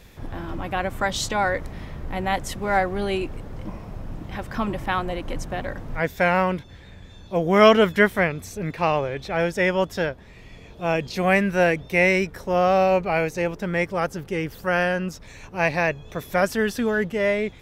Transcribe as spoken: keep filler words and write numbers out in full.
Um, I got a fresh start, and that's where I really have come to found that it gets better. I found a world of difference in college. I was able to uh, join the gay club. I was able to make lots of gay friends. I had professors who were gay.